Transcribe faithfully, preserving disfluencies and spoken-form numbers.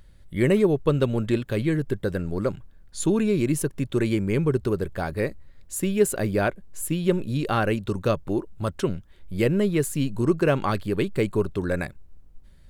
இணைய ஒப்பந்தம் ஒன்றில் கையெழுத்திட்டதன் மூலம் சூரிய எரிசக்தித் துறையை மேம்படுத்துவதற்காக சிஎஸ்ஐஆர் சிஎம்இஆர்ஐ துர்காப்பூர் மற்றும் என்ஐஎஸ்ஈ குருகிராம் ஆகியவை கைகோர்த்துள்ளன.